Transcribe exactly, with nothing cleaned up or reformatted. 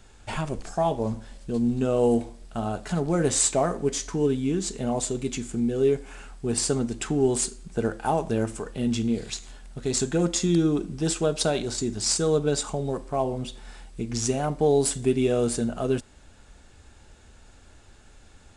have a problem, you'll know uh, kind of where to start, which tool to use, and also get you familiar with some of the tools that are out there for engineers. Okay, so go to this website, you'll see the syllabus, homework problems, examples, videos, and other